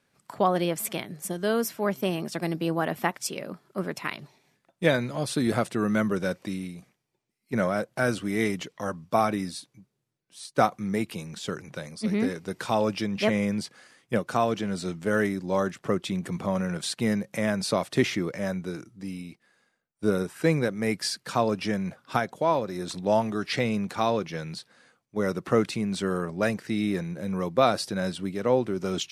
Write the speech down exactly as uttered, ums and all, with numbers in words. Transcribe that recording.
quality of skin. So those four things are going to be what affects you over time. Yeah, and also you have to remember that the, you know, as we age, our bodies stop making certain things, like mm-hmm. the, the collagen chains. Yep. You know, collagen is a very large protein component of skin and soft tissue, and the the the thing that makes collagen high quality is longer chain collagens, where the proteins are lengthy and, and robust. And as we get older, those